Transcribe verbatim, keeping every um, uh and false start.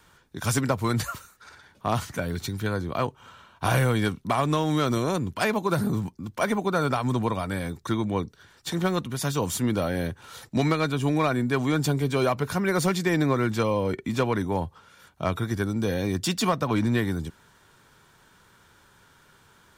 가슴이 다 보였네. 아, 나 이거 창피해가지고. 아유, 아유, 이제 마흔 넘으면은 빠개 벗고 다녀도, 빠개 벗고 다녀도 아무도 보러 안 해. 그리고 뭐, 창피한 것도 사실 없습니다. 예. 몸매가 저 좋은 건 아닌데, 우연찮게 저 앞에 카메라가 설치되어 있는 거를 저 잊어버리고, 아, 그렇게 되는데, 예, 찌찌봤다고 이런 얘기는 좀.